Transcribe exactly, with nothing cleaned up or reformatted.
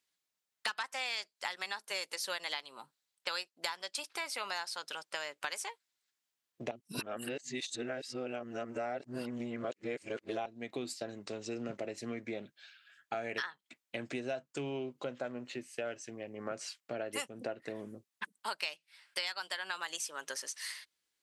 Capaz te, al menos te, te suben el ánimo. Te voy dando chistes y vos me das otros, ¿te parece? Me gustan, entonces me parece muy bien. A ver, ah. empieza tú, cuéntame un chiste a ver si me animas para yo contarte uno. Ok, te voy a contar uno malísimo entonces.